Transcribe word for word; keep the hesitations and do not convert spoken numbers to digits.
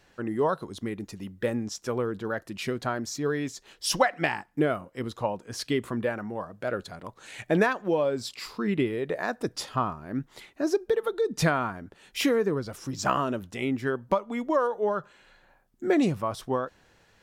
In New York, it was made into the Ben Stiller-directed Showtime series Sweat Mat. No, it was called Escape from Dannemora, better title. And that was treated at the time as a bit of a good time. Sure, there was a frisson of danger, but we were, or many of us were,